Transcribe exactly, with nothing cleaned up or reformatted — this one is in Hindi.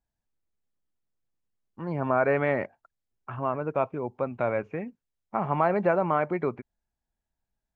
नहीं हमारे में, हमारे में तो काफी ओपन था वैसे। हाँ हमारे में ज्यादा मारपीट होती